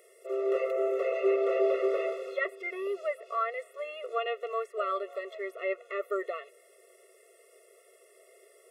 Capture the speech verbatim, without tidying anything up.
Yesterday was honestly one of the most wild adventures I have ever done.